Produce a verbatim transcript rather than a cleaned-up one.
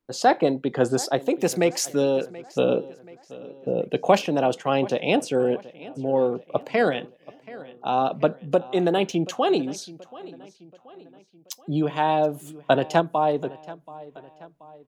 The second, because this, I think this makes the the the, the question that I was trying to answer more apparent. Uh, but but in the nineteen twenties, you have an attempt by the